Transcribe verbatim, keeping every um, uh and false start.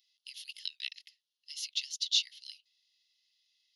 if we come back, I suggested cheerfully.